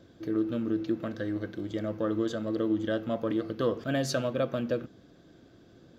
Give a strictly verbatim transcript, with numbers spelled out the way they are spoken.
ખેડૂતનું મૃત્યુ પણ થયું હતું, જેનો પડઘો સમગ્ર ગુજરાતમાં પડ્યો હતો અને સમગ્ર પંથક